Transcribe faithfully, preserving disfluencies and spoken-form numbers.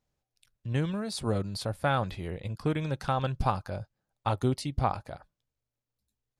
Numerous rodents are found here including the common paca, Agouti paca.